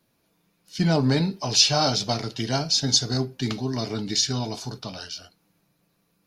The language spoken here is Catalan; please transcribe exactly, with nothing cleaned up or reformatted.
Finalment el xa es va retirar sense haver obtingut la rendició de la fortalesa.